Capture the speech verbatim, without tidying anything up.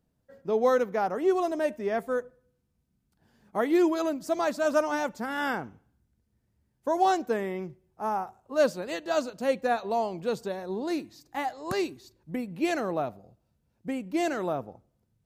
the Word of God? Are you willing to make the effort? Are you willing? Somebody says, I don't have time. For one thing, uh, listen, it doesn't take that long just to at least, at least, beginner level, beginner level,